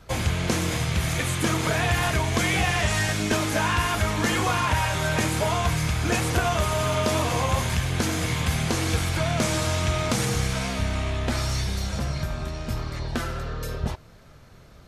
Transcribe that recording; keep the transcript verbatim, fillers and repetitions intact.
It's too bad we had no time to rewind. Let's walk, let's talk. Let's go.